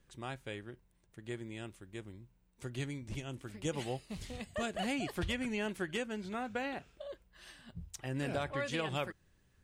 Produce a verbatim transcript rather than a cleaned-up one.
It's my favorite, forgiving the unforgiving, forgiving the unforgivable. But hey, forgiving the unforgiven's not bad. And then Doctor Jill Hubbard.